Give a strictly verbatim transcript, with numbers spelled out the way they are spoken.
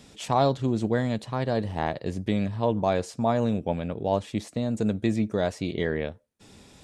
A child who is wearing a tie-dyed hat is being held by a smiling woman while she stands in a busy grassy area.